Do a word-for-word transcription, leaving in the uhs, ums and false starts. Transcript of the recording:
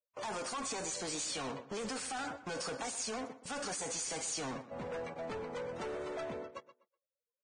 À votre entière disposition. Les dauphins, notre passion, votre satisfaction.